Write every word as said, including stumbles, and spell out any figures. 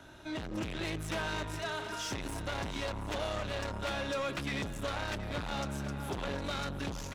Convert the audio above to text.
Ветры летят, чистое поле, далекий закат, вольно дышу.